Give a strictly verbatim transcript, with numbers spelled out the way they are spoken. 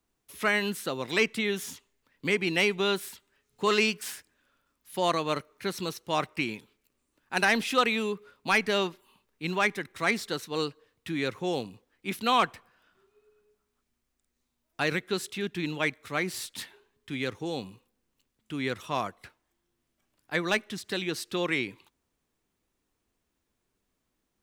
friends, our relatives, maybe neighbors, colleagues for our Christmas party. And I'm sure you might have invited Christ as well to your home. If not, I request you to invite Christ to your home, to your heart. I would like to tell you a story.